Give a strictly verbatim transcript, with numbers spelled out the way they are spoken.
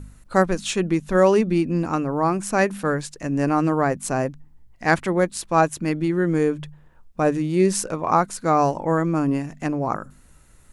Carpets should be thoroughly beaten on the wrong side first and then on the right side, after which spots may be removed by the use of ox gall or ammonia and water.